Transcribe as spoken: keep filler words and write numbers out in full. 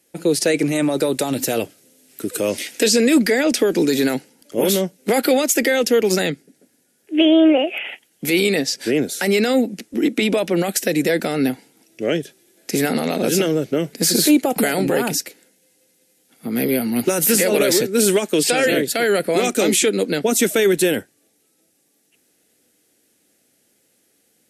Rocco's taking him. I'll go Donatello. Good call. There's a new girl turtle, did you know? Oh, what? No. Rocco, what's the girl turtle's name? Venus. Venus. Venus. And you know, Bebop and Rocksteady, they're gone now. Right. Did you not know that? I didn't know that, no. This is Bebop groundbreaking. Oh, maybe I'm wrong. Lads, this, is, what I said. This is Rocco's Sorry, sorry, sorry Rocco. Rocco. I'm, I'm shutting up now. What's your favourite dinner?